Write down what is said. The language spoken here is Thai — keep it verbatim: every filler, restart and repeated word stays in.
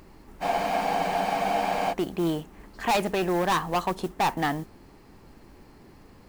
ติดีใครจะไปรู้ล่ะว่าเขาคิดแบบนั้น